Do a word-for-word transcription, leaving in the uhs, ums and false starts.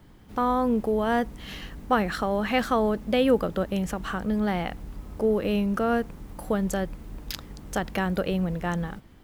ต้องกูว่าปล่อยเขาให้เขาได้อยู่กับตัวเองสักพักนึงแหละกูเองก็ควรจะจัดการตัวเองเหมือนกันอะ